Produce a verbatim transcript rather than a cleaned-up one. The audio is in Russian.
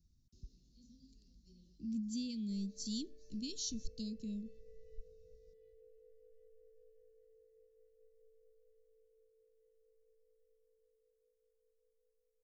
Где найти вещи в Токио?